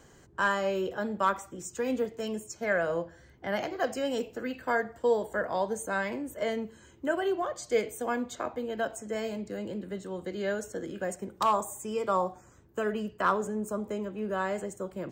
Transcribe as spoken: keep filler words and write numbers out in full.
I unboxed the Stranger Things Tarot, and I ended up doing a three card pull for all the signs, and nobody watched it. So I'm chopping it up today and doing individual videos so that you guys can all see it, all thirty thousand something of you guys. I still can't